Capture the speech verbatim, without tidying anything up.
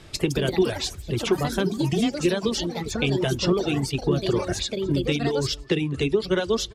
Temperaturas, de hecho, bajan diez grados en tan solo veinticuatro horas. De los treinta y dos grados